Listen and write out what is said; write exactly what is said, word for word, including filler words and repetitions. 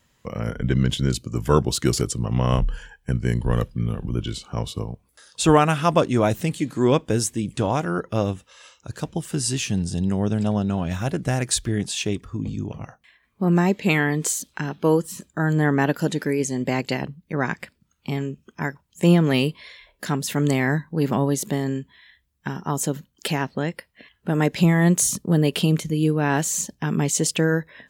I didn't mention this, but the verbal skill sets of my mom, and then growing up in a religious household. So, Rana, how about you? I think you grew up as the daughter of a couple physicians in Northern Illinois. How did that experience shape who you are? Well, my parents uh, both earned their medical degrees in Baghdad, Iraq, and our family comes from there. We've always been uh, also Catholic. But my parents, when they came to the U S, uh, my sister